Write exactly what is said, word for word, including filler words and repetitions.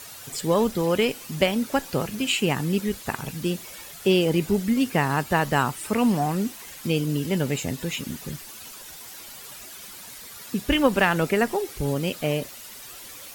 il suo autore ben quattordici anni più tardi e ripubblicata da Fromont nel millenovecentocinque. Il primo brano che la compone è